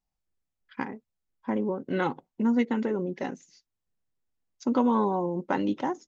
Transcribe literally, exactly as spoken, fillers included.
Har- Haribo. No, no soy tanto de gomitas. Son como panditas.